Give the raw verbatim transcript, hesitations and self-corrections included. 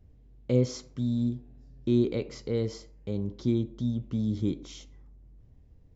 S P A X S and K T P H